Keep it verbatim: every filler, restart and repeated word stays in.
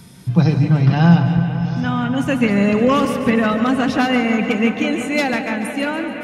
Después de ti no hay nada. No, no sé si de The Woz, pero más allá de, que, de quién sea la canción,